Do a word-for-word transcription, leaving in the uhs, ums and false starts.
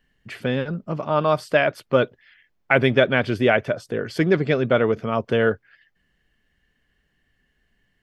fan of on-off stats, but I think that matches the eye test there. Significantly better with him out there.